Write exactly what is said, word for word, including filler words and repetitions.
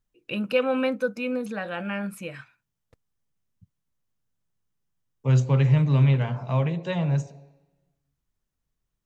¿En qué momento tienes la ganancia? Pues por ejemplo, mira, ahorita en este